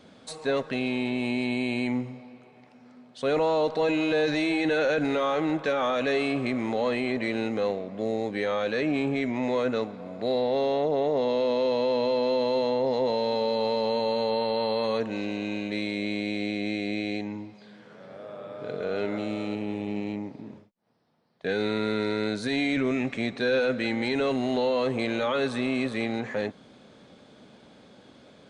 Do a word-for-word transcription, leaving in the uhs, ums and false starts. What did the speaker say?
مستقيم صراط الذين أنعمت عليهم غير المغضوب عليهم ولا الضالين آمين. تنزيل الكتاب من الله العزيز الحكيم.